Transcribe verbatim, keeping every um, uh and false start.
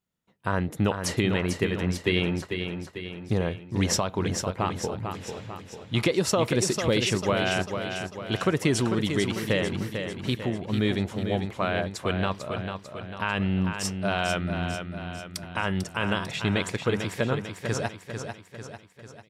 and not and too not many too dividends many being, being, being, you know, recycled into the platform. You get yourself you get in a situation, situation where, where liquidity is already really thin. thin. People are moving from one player to another, and um, um, and and that actually makes liquidity thinner because.